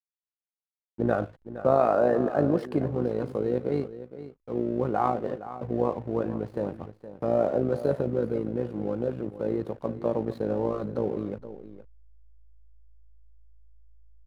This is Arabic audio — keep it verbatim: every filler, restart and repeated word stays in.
نعم. فالمشكل هنا يا صديقي هو العائق، هو هو المسافة. فالمسافة ما بين نجم ونجم فهي تقدر بسنوات ضوئية.